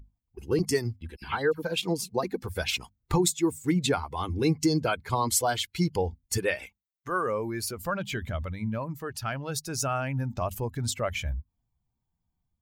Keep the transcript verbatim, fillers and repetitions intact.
With LinkedIn, you can hire professionals like a professional. Post your free job on linkedin.com slash people today. Burrow is a furniture company known for timeless design and thoughtful construction.